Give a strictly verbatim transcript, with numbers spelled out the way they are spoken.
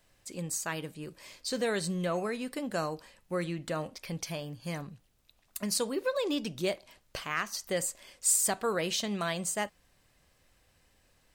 inside of you. So there is nowhere you can go where you don't contain Him. And so we really need to get past this separation mindset.